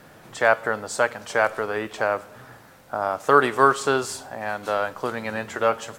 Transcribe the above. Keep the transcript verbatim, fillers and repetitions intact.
chapter and the second chapter. They each have uh, thirty verses, and uh, including an introduction